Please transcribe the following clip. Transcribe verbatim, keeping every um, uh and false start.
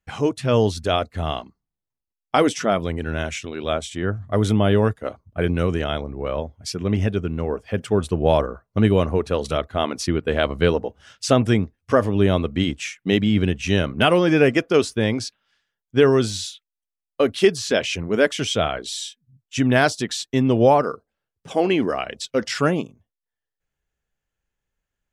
Hotels dot com. I was traveling internationally last year. I was in Mallorca. I didn't know the island well. I said, let me head to the north, head towards the water. Let me go on Hotels dot com and see what they have available. Something preferably on the beach, maybe even a gym. Not only did I get those things, there was a kids session with exercise, gymnastics in the water, pony rides, a train.